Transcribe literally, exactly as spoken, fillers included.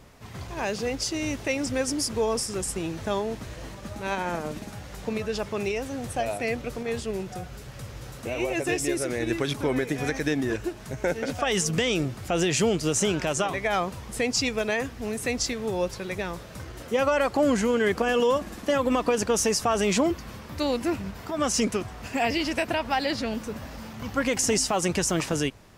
Ah, a gente tem os mesmos gostos, assim, então na comida japonesa a gente sai é. sempre pra comer junto. É, agora academia também, depois de comer tem que fazer academia. Faz bem fazer juntos, assim, casal? É legal, incentiva, né? Um incentiva o outro, é legal. E agora com o Júnior e com a Elo, tem alguma coisa que vocês fazem junto? Tudo. Como assim tudo? A gente até trabalha junto. E por que que vocês fazem questão de fazer isso?